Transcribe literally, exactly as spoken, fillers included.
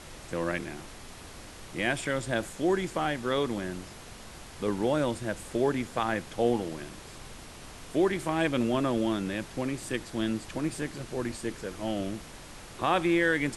till right now. The Astros have forty-five road wins. The Royals have forty-five total wins. forty-five and one oh one. They have twenty-six wins, twenty-six and forty-six at home. Javier against